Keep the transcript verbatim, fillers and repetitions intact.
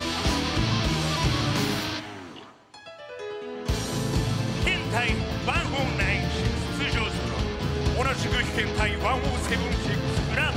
켄타이ワンオンナインシックス上手の同じく켄타이ワンオーセブンシックス